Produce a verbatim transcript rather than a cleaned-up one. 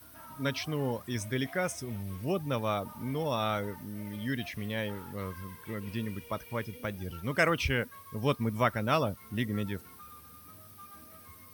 Начну издалека, с вводного, ну, а м, Юрич меня и, э, г- где-нибудь подхватит, поддержит. Ну, короче, вот мы два канала, Лига Медиа